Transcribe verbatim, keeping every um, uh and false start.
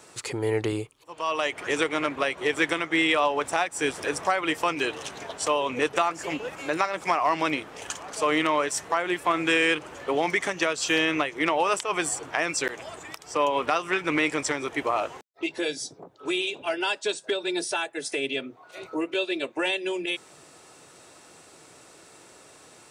community. About like, is there gonna like, is it gonna be uh, with taxes? It's privately funded, so it's not, it's not gonna come out of our money. So you know, it's privately funded. There won't be congestion. Like you know, all that stuff is answered. So that's really the main concerns that people have. Because we are not just building a soccer stadium, we're building a brand new neighborhood.